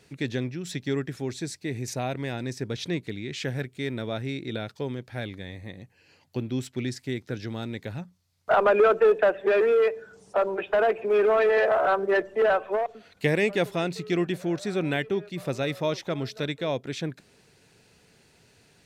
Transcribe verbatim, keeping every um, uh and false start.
उनके जंगजू security forces के हिसार में आने से बचने के लिए शहर के नवाही इलाकों में फैल गए हैं। कुंदूज पुलिस के एक तर्जुमान ने कहा, कह रहे हैं कि अफगान सिक्योरिटी फोर्सेस और नेटो की फजाई फौज का मुश्तरका ऑपरेशन